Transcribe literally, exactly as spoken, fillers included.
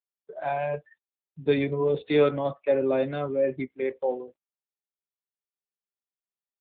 at the University of North Carolina, where he played forward.